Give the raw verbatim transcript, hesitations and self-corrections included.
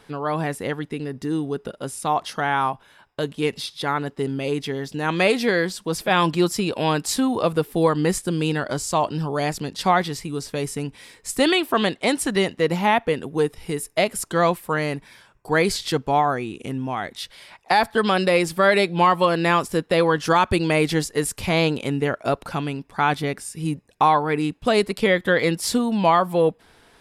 Monroe has everything to do with the assault trial against Jonathan Majors. Now, Majors was found guilty on two of the four misdemeanor assault and harassment charges he was facing, stemming from an incident that happened with his ex-girlfriend, Grace Jabari, in March. After Monday's verdict, Marvel announced that they were dropping Majors as Kang in their upcoming projects. He already played the character in two Marvel